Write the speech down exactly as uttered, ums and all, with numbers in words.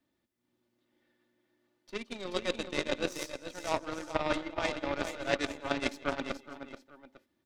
Taking a look at the data, this turned out really well. You might notice that I didn't run the experiment, experiment, experiment.